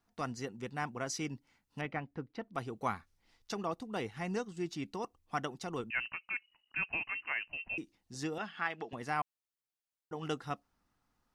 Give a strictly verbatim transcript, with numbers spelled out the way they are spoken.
toàn diện Việt Nam-Brazil ngày càng thực chất và hiệu quả, trong đó thúc đẩy hai nước duy trì tốt hoạt động trao đổi giữa hai bộ ngoại giao, động lực hợp